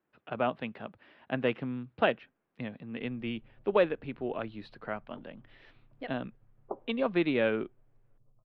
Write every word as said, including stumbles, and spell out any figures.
about ThinkUp, and they can pledge, you know, in the in the the way that people are used to crowdfunding. Yep. Um, in your video,